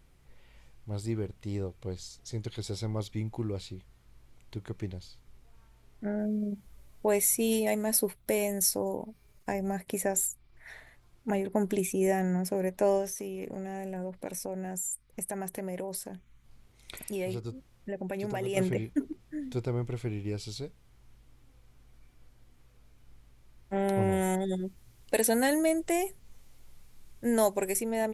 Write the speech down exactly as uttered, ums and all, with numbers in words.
más divertido, pues siento que se hace más vínculo así. ¿Tú qué opinas? Mm, pues sí, hay más suspenso, hay más quizás mayor complicidad, ¿no? Sobre todo si una de las dos personas está más temerosa y O sea, ahí tú, le acompaña tú un también valiente. preferir, tú también preferirías ese o no? Mm, personalmente, no, porque sí me da